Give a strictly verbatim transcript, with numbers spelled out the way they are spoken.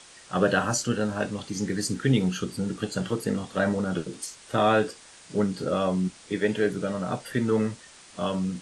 Aber da hast du dann halt noch diesen gewissen Kündigungsschutz. Ne? Du kriegst dann trotzdem noch drei Monate bezahlt und ähm, eventuell sogar noch eine Abfindung. Ähm,